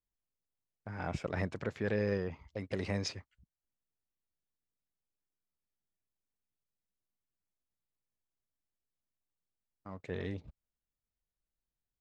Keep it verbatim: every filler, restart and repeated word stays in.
Ah, o sea, la gente prefiere la inteligencia. Ok.